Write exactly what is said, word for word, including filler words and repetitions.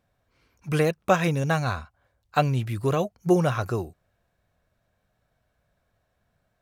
Blade बाहायनो नाङा। आंनि बिगुराव बौनो हागौ।